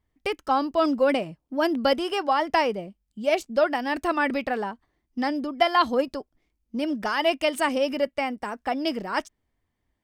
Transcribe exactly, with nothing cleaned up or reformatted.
ಕಟ್ಟಿದ್ ಕಾಂಪೌಂಡ್ ಗೋಡೆ ಒಂದ್ ಬದಿಗೇ ವಾಲ್ತಾ ಇದೆ, ಎಷ್ಟ್ ದೊಡ್ಡ್ ಅನರ್ಥ ಮಾಡ್ಬಿಟ್ರಲ! ನನ್ ದುಡ್ಡೆಲ್ಲ ಹೋಯ್ತು, ನಿಮ್ ಗಾರೆ ಕೆಲ್ಸ ಹೇಗಿರತ್ತೆ ಅಂತ ಕಣ್ಣಿಗ್ ರಾಚ್